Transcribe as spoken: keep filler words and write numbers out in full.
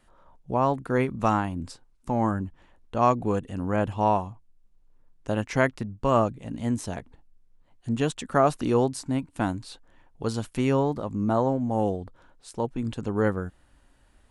wild grapevines, thorn, dogwood, and red haw that attracted bug and insect. And just across the old snake fence was a field of mellow mold sloping to the river.